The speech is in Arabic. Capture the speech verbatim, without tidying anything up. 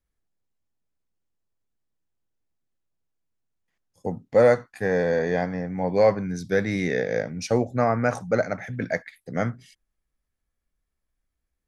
خد بالك، آه، يعني الموضوع بالنسبة لي آه، مشوق نوعا ما. خد بالك، أنا بحب الأكل تمام.